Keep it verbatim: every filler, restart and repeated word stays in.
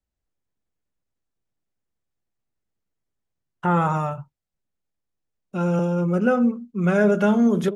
हाँ हाँ। अ, मतलब मैं बताऊं जो